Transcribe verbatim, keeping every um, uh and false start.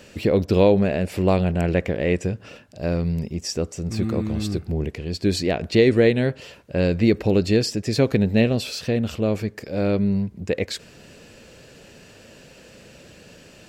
Moet je ook dromen en verlangen naar lekker eten. Um, iets dat natuurlijk mm. ook al een stuk moeilijker is. Dus ja, Jay Rayner, uh, The Apologist. Het is ook in het Nederlands verschenen, geloof ik. Um, de ex-